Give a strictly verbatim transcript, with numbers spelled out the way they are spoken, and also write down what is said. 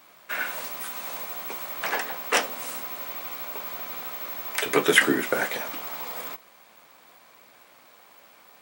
to put the screws back in.